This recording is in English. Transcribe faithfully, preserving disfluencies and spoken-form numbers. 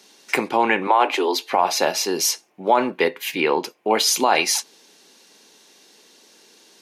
Component modules processes one bit field or slice.